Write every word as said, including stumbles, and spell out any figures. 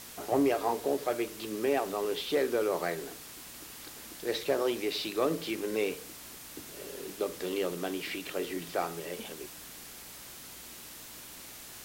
Première rencontre avec Guimer dans le ciel de Lorraine. L'escadrille des cigognes qui venait euh, d'obtenir de magnifiques résultats, mais avec